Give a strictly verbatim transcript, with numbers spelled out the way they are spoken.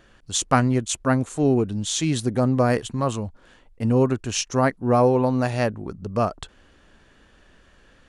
The Spaniard sprang forward and seized the gun by its muzzle, in order to strike Raoul on the head with the butt.